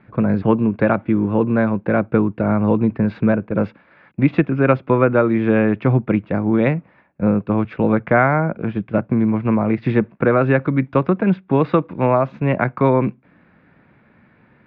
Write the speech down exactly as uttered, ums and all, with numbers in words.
ako nájsť hodnú terapiu, hodného terapeuta, hodný ten smer. Teraz, vy ste to teraz povedali, že čo ho priťahuje toho človeka, že za tým by možno mali ísť. Čiže pre vás je akoby toto ten spôsob vlastne, ako